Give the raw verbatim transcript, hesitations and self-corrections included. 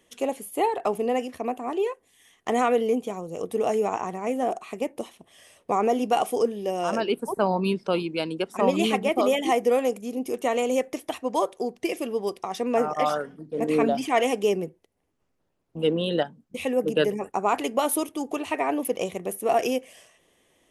مشكله في السعر او في ان انا اجيب خامات عاليه، انا هعمل اللي انت عاوزاه. قلت له ايوه انا عايزه حاجات تحفه. وعمل لي بقى فوق ال- عمل ايه في الحوض، الصواميل؟ طيب يعني جاب عامل لي صواميل حاجات نضيفة اللي هي قصدي. الهيدرونيك دي اللي انت قلتي عليها، اللي هي بتفتح ببطء وبتقفل ببطء عشان ما يبقاش اه دي ما جميلة. تحمليش عليها جامد. جميلة دي حلوه بجد. جدا، هبقى ابعت لك بقى صورته وكل حاجه عنه في الاخر. بس بقى ايه،